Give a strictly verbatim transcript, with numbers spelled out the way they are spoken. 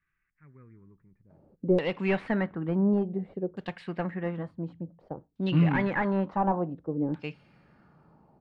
Jak v Yosemetu, kde nikdo široko, tak jsou tam všude, že nesmíš mít psa. Nikdy, hmm. ani, ani třeba na vodítku v nějakých.